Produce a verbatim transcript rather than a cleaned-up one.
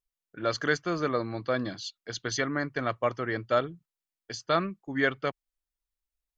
Las crestas de las montañas, especialmente en la parte oriental, están cubierta por bosques.